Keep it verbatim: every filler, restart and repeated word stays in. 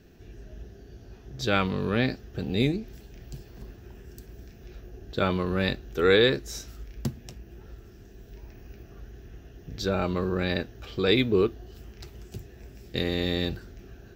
Ja Morant Panini. Ja Morant Threads. Ja Morant Playbook. And